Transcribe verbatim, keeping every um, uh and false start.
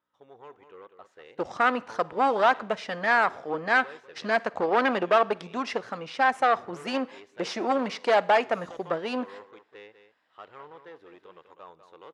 תוכם התחברו רק בשנה האחרונה, שנת הקורונה, מדובר בגידול של חמישה עשר אחוזים בשיעור משקי הבית המחוברים